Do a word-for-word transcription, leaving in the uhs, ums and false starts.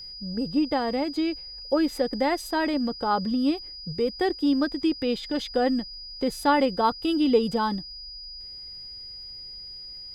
मिगी डर ऐ जे होई सकदा ऐ साढ़े मकाबलियें बेह्तर कीमत दी पेशकश करन ते साढ़े गाह्कें गी लेई जान।